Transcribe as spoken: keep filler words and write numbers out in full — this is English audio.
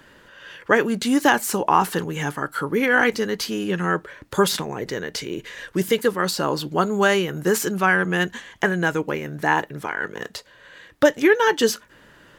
Right? We do that so often. We have our career identity and our personal identity. We think of ourselves one way in this environment and another way in that environment. But you're not just